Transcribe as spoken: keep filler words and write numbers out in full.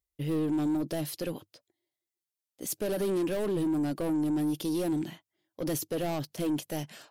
hur man mådde efteråt. Det spelade ingen roll hur många gånger man gick igenom det och desperat tänkte